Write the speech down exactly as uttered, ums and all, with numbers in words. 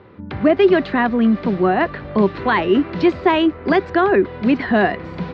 Whether you're traveling for work or play, just say, "Let's go" with Hertz.